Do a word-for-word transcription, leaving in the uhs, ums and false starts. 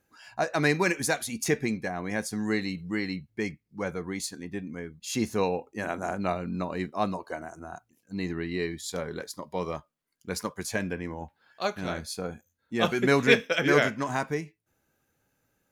I, I mean, when it was absolutely tipping down, we had some really, really big weather recently, didn't we? She thought, you know, no, no, not even, I'm not going out in that. Neither are you. So let's not bother. Let's not pretend anymore. Okay. You know, so, yeah, but Mildred, yeah, Mildred yeah. not happy?